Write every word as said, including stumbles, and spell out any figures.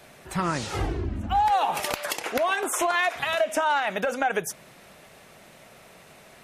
Time. Oh! One slap at a time. It doesn't matter if it's